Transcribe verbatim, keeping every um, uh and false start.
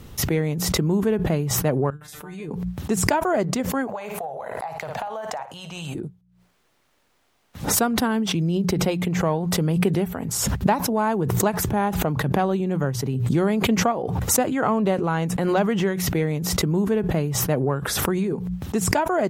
experience to move at a pace that works for you. Discover a different way forward at capella dot e d u. Sometimes you need to take control to make a difference. That's why with FlexPath from Capella University, you're in control. Set your own deadlines and leverage your experience to move at a pace that works for you. Discover a